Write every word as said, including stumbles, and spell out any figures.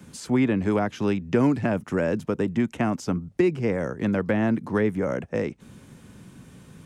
Sweden who actually don't have dreads, but they do count some big hair in their band Graveyard. Hey.